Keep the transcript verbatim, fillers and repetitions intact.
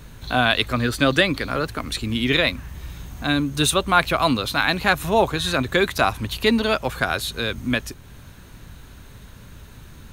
Uh, ik kan heel snel denken. Nou, dat kan misschien niet iedereen. Uh, dus wat maakt jou anders? Nou, en ga vervolgens eens aan de keukentafel met je kinderen of ga eens uh, met